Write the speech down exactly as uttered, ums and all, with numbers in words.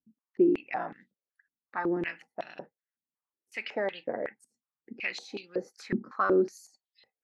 the um, by one of the security guards because she was too close